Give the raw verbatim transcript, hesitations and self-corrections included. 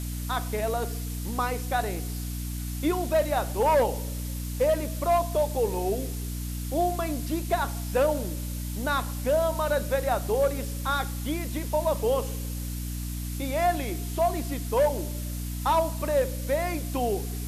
aquelas mais carentes. E o vereador, ele protocolou uma indicação na Câmara de Vereadores aqui de Paulo Afonso. E ele solicitou ao prefeito